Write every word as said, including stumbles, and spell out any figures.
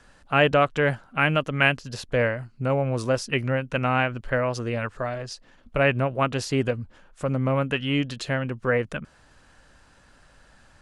Aye, Doctor, I am not the man to despair. No one was less ignorant than I of the perils of the enterprise, but I did not want to see them, from the moment that you determined to brave them.